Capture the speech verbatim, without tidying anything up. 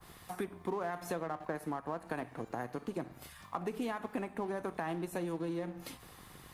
Fit pro app से अगर आपका स्मार्ट वॉच कनेक्ट होता है तो ठीक है। अब देखिए यहाँ पे कनेक्ट हो गया तो टाइम भी सही हो गई है।